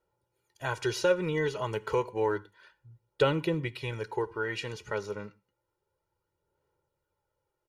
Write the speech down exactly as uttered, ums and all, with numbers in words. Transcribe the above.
After seven years on the Coke board, Duncan became the corporation's president.